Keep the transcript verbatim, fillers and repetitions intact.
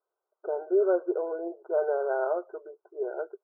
Kandy was the only general to be killed